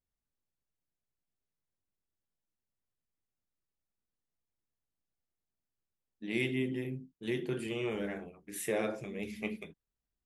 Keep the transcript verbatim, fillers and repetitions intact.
Li, li, li, li tudinho, era viciado também.